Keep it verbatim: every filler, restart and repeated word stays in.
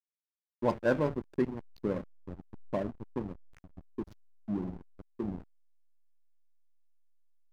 whatever the thing is, when you find the thing,